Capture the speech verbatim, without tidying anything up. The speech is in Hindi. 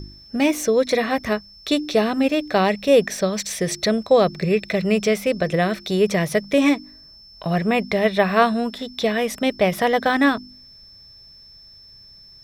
मैं सोच रहा था कि क्या मेरे कार के एग्जॉस्ट सिस्टम को अपग्रेड करने जैसे बदलाव किए जा सकते हैं, और मैं डर रहा हूँ कि क्या इसमें पैसा लगाना।